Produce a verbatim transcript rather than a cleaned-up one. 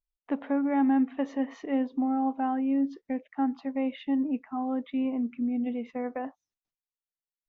The program emphasis is moral values, earth conservation, ecology, and community service.